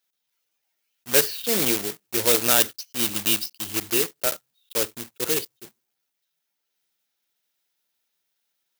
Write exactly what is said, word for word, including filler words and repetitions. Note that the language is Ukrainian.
Без сумніву, його знають всі львівські гіди та сотні туристів.